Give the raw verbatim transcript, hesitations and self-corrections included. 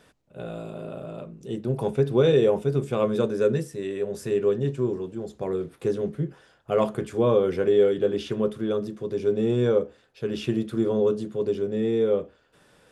Euh, et donc en fait, ouais, et en fait, au fur et à mesure des années, c'est, on s'est éloigné, tu vois. Aujourd'hui, on se parle quasiment plus. Alors que tu vois, euh, j'allais, euh, il allait chez moi tous les lundis pour déjeuner, euh, j'allais chez lui tous les vendredis pour déjeuner. euh,